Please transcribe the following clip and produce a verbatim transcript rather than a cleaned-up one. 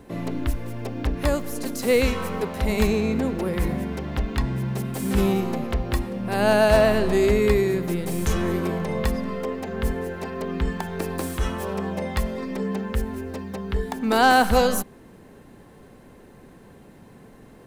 helps to take the pain away. Me, I live in dreams. My husband